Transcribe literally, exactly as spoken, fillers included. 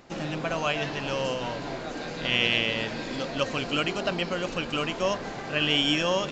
En Paraguay desde lo, eh, lo, lo folclórico también, pero lo folclórico releído